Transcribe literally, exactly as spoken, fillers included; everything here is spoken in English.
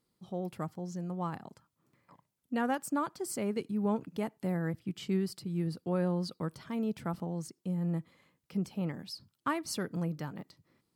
whole truffles in the wild. Now, that's not to say that you won't get there if you choose to use oils or tiny truffles in containers. I've certainly done it.